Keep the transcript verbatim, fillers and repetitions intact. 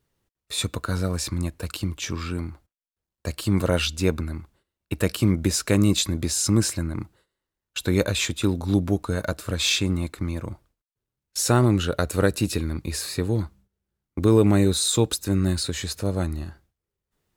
Все показалось мне таким чужим, таким враждебным и таким бесконечно бессмысленным, что я ощутил глубокое отвращение к миру. Самым же отвратительным из всего было мое собственное существование.